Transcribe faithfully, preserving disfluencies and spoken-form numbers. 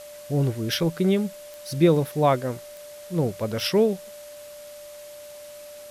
Он вышел к ним с белым флагом, ну, подошел.